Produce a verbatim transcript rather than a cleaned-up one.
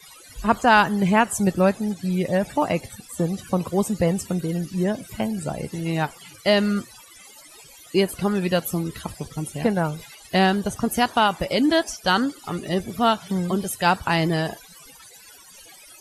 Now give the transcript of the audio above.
hab da ein Herz mit Leuten, die äh, Voract sind von großen Bands, von denen ihr Fan seid. Ja. Ähm, jetzt kommen wir wieder zum Kraftklub-Konzert. Genau. Ähm, das Konzert war beendet dann am Elbufer hm. und es gab eine